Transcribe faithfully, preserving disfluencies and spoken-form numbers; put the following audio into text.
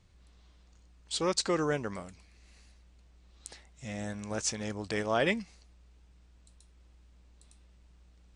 So let's go to render mode and let's enable daylighting.